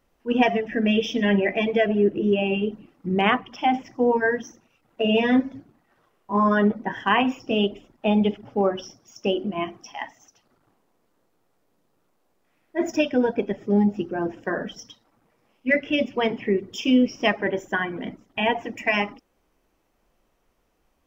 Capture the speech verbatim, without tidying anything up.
We have information on your N W E A MAP test scores and on the high-stakes end-of-course state math test. Let's take a look at the fluency growth first. Your kids went through two separate assignments, add, subtract,